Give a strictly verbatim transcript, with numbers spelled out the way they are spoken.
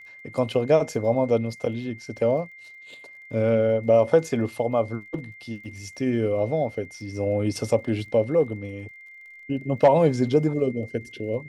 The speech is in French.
Et quand tu regardes, c'est vraiment de la nostalgie, et cetera. Euh, bah, en fait, c'est le format vlog qui existait euh, avant, en fait. Ils ont, et ça s'appelait juste pas vlog, mais nos parents, ils faisaient déjà des vlogs, en fait, tu vois.